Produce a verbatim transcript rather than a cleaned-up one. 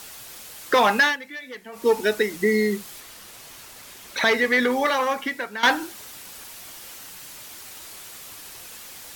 ก่อนหน้านี้ก็ยังเห็นทำตัวปกติดีใครจะไปรู้เราว่าคิดแบบนั้น